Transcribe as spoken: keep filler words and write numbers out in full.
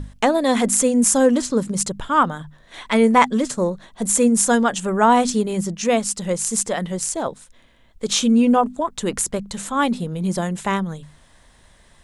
Eleanor had seen so little of Mister Palmer, and in that little had seen so much variety in his address to her sister and herself, that she knew not what to expect to find him in his own family.